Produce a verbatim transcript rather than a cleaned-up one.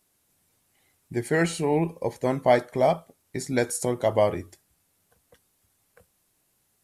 The first rule of Don't Fight Club is let's talk about it.